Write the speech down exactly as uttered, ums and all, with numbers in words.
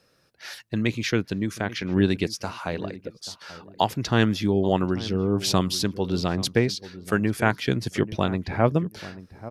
and making sure that the new faction really gets to highlight those. Oftentimes, you'll want to reserve some simple design space for new factions if you're planning to have them.